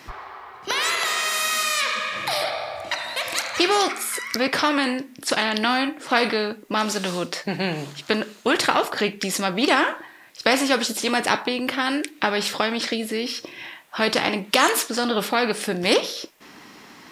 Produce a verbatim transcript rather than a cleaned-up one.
Peoples, willkommen zu einer neuen Folge Moms in the Hood. Ich bin ultra aufgeregt diesmal wieder. Ich weiß nicht, ob ich jetzt jemals abbiegen kann, aber ich freue mich riesig. Heute eine ganz besondere Folge für mich.